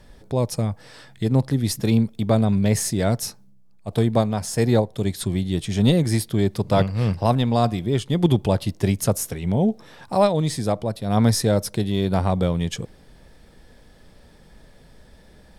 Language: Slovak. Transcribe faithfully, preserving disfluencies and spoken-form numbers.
Pláca jednotlivý stream iba na mesiac a to iba na seriál, ktorý chcú vidieť. Čiže neexistuje to tak, mm-hmm. hlavne mladí, vieš, nebudú platiť tridsať streamov, ale oni si zaplatia na mesiac, keď je na há bé ó niečo.